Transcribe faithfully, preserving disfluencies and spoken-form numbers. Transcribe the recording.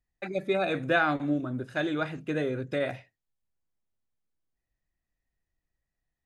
حاجة فيها إبداع عموما، بتخلي الواحد كده يرتاح.